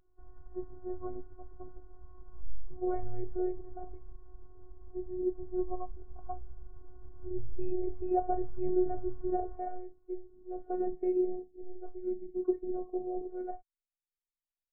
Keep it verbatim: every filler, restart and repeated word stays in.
Bueno, eso es debate. Y eso se lo conoce. Ajá. Y sigue, sigue apareciendo en la cultura, o sea, no solo en series en el dos mil veinticinco, sino como relación.